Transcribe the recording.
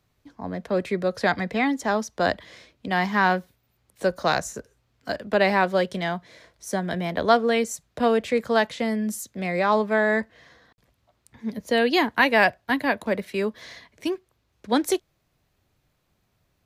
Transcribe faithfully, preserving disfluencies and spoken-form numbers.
All my poetry books are at my parents' house, but, you know, I have the class, uh, but I have, like, you know, some Amanda Lovelace poetry collections, Mary Oliver. So, yeah, I got, I got quite a few. I think once it